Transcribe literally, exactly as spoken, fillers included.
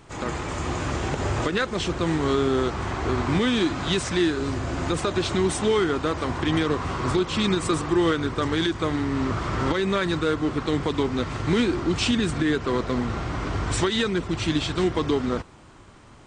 Так. Понятно, что там э, мы, если достаточные условия, да, там, к примеру, злочинец озброенный, там, или там война, не дай бог, и тому подобное, мы учились для этого, там, с военных училищ и тому подобное.